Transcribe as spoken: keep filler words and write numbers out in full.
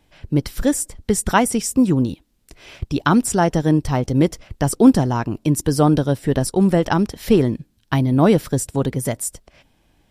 mit Frist bis dreißigsten Juni. Die Amtsleiterin teilte mit, dass Unterlagen, insbesondere für das Umweltamt, fehlen. Eine neue Frist wurde gesetzt.